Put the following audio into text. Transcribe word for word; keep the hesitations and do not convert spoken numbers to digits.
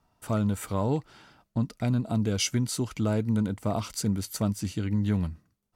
fallene Frau und einen an der Schwindsucht leidenden etwa achtzehn- bis zwanzigjährigen Jungen.